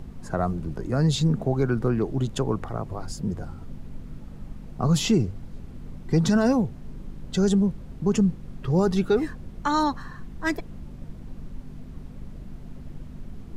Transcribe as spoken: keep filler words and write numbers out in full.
사람들도 연신 고개를 돌려 우리 쪽을 바라보았습니다. 아가씨, 괜찮아요? 제가 좀 뭐 뭐 좀 도와드릴까요? 아, 아니